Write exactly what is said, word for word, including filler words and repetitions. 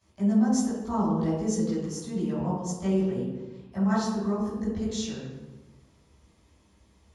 In the months that followed, I visited the studio almost daily and watched the growth of the picture.